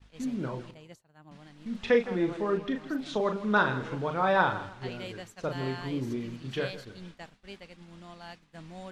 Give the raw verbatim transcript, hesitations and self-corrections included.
You know, you take me for a different sort of man from what I am, he added, suddenly gloomy and dejected.